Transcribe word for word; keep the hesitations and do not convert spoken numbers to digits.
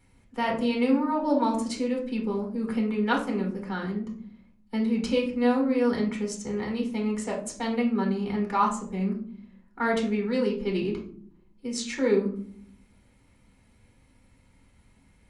that the innumerable multitude of people who can do nothing of the kind, and who take no real interest in anything except spending money and gossiping, are to be really pitied, is true.